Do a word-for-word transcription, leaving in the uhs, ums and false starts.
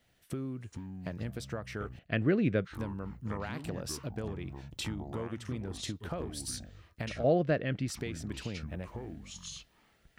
food and infrastructure, and really the, the mir- miraculous ability to go between those two coasts and all of that empty space in between. And it,